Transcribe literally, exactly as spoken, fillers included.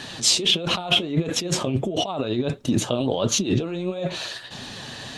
其实它是一个阶层固化的一个底层逻辑，就是因为